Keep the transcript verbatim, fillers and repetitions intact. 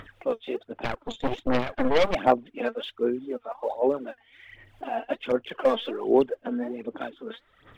plugs you to the petrol station there. And then you have you have a school, you have a hall, and a, uh, a church across the road, and the Naval Council is